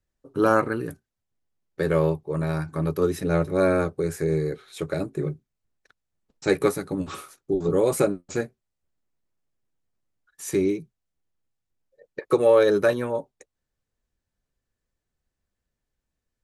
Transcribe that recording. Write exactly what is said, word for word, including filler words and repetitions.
la realidad. Pero una- cuando todos dicen la verdad puede ser chocante igual. O sea, hay cosas como pudorosas, no sé. Sí, es como el daño,